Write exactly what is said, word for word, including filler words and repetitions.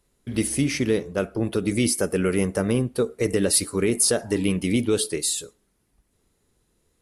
Più difficile dal punto di vista dell'orientamento e della sicurezza dell'individuo stesso.